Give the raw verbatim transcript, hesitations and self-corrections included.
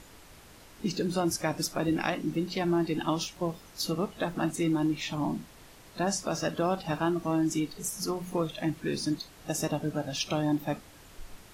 Nicht umsonst gab es bei den alten Windjammern den Ausspruch, zurück darf man Seemann nicht schauen. Das, was er dort heranrollen sieht, ist so furchteinflößend, dass er darüber das Steuern vergisst.